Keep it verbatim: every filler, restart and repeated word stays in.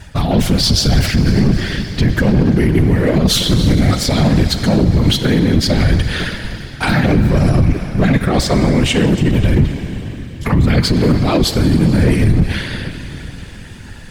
All of us this afternoon to go and be anywhere else. We've been outside, it's cold, I'm staying inside. I have um, ran across something I want to share with you today. I was actually doing Bible study today, and